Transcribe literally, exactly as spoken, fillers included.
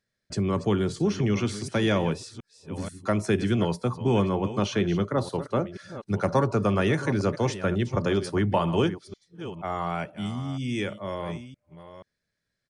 Антимонопольное слушание уже состоялось в конце девяностых, было оно в отношении Microsoft, на который тогда наехали за то, что они продают свои бандлы. А, и а,